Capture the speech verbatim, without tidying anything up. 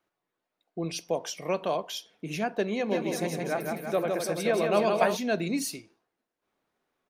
Uns pocs retocs i ja teníem el disseny gràfic de la que seria la nova pàgina d'inici.